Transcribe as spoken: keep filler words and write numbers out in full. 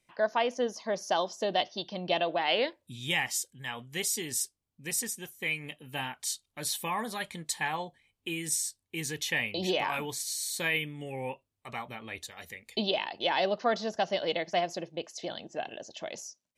sacrifices herself so that he can get away. Yes. Now, this is this is the thing that, as far as I can tell, is is a change. Yeah. But I will say more about that later, I think. Yeah, yeah. I look forward to discussing it later because I have sort of mixed feelings about it as a choice.